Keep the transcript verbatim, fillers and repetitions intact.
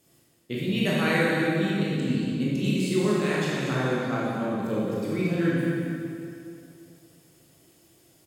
If you need to hire, you need Indeed. Indeed is your matching and hiring platform with over three hundred